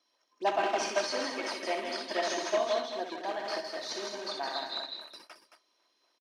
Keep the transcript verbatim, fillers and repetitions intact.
La participació en aquests premis pressuposa la total acceptació de les bases.